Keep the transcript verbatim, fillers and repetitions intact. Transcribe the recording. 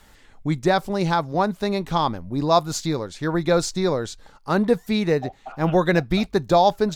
We definitely have one thing in common. We love the Steelers. Here we go, Steelers. Undefeated, and we're going to beat the Dolphins